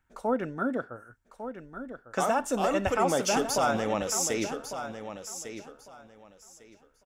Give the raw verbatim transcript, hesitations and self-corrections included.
Record and murder her. Record and murder her. Because that's in the, I'm in the House of Empire. I'm putting my chips on. They want to save her. They want to save her. They want to save her.